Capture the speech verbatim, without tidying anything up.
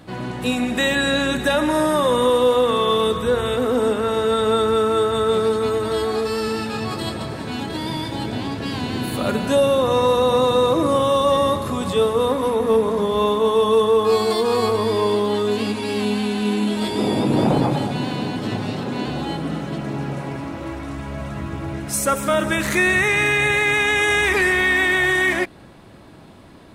این دل دماده فردا کجایی سفر بخیر